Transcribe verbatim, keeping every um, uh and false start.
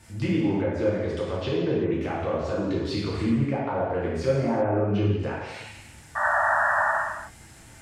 di divulgazione che sto facendo è dedicato alla salute psicofisica, alla prevenzione e alla longevità.